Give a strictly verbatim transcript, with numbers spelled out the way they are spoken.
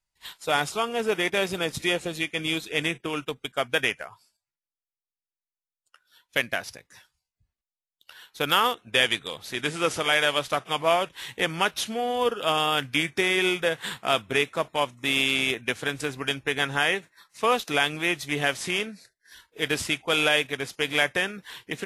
So as long as the data is in H D F S, you can use any tool to pick up the data. Fantastic. So now there we go. See, this is the slide I was talking about. A much more uh, detailed uh, breakup of the differences between Pig and Hive. First, language we have seen. It is SQL-like, it is Pig Latin. If